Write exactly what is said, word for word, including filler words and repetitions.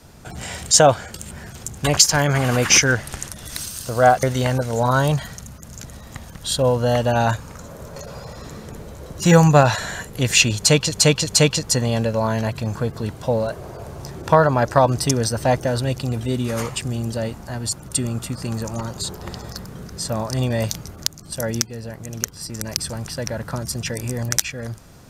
So next time I'm going to make sure the rat near the end of the line so that uh, Thiumba, if she takes it, takes it, takes it to the end of the line, I can quickly pull it. Part of my problem too is the fact that I was making a video, which means I, I was doing two things at once. So anyway, sorry you guys aren't going to get to see the next one because I got to concentrate here and make sure I'm